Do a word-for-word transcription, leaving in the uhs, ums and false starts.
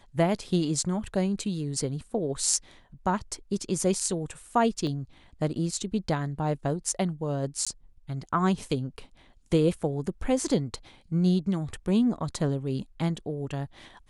that he is not going to use any force, but it is a sort of fighting that is to be done by votes and words. And I think, therefore, the President need not bring artillery and order.